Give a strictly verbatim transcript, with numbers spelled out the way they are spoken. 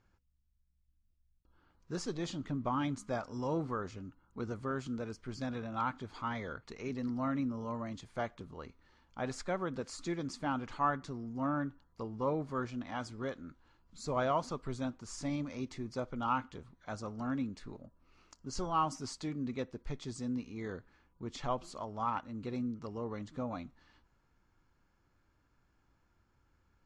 This edition combines that low version with a version that is presented an octave higher to aid in learning the low range effectively. I discovered that students found it hard to learn the low version as written, so I also present the same etudes up an octave as a learning tool. This allows the student to get the pitches in the ear, which helps a lot in getting the low range going.